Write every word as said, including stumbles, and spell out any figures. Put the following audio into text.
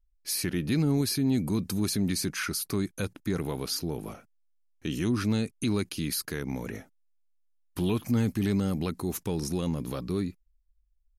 Середина осени, год восемьдесят шестой от первого слова. Южно-Илокийское море. Плотная пелена облаков ползла над водой,